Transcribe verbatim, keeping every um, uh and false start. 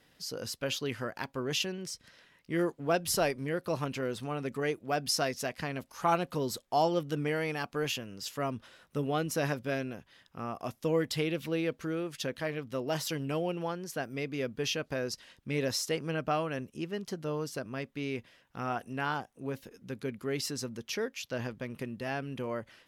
especially her apparitions. Your website, Miracle Hunter, is one of the great websites that kind of chronicles all of the Marian apparitions, from the ones that have been uh, authoritatively approved to kind of the lesser-known ones that maybe a bishop has made a statement about, and even to those that might be uh, not with the good graces of the church, that have been condemned or